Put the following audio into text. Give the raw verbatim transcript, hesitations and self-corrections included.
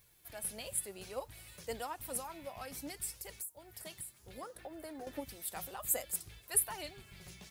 das nächste Video, denn dort versorgen wir euch mit Tipps und Tricks rund um den Mopo Team Staffellauf selbst. Bis dahin!